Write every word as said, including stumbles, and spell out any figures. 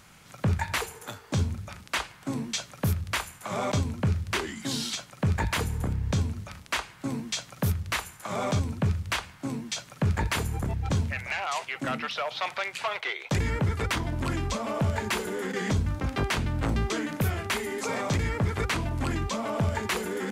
And now you've got yourself something funky.